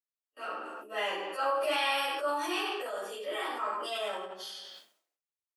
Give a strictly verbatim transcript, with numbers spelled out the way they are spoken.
Và câu ca, câu hát đồ thì rất là ngọt ngào.